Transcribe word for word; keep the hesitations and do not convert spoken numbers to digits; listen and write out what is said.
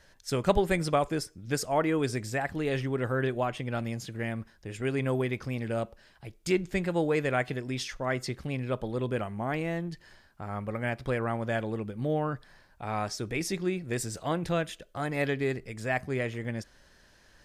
So a couple of things about this. This audio is exactly as you would have heard it watching it on the Instagram. There's really no way to clean it up. I did think of a way that I could at least try to clean it up a little bit on my end, um, but I'm going to have to play around with that a little bit more. Uh, so basically, this is untouched, unedited, exactly as you're going to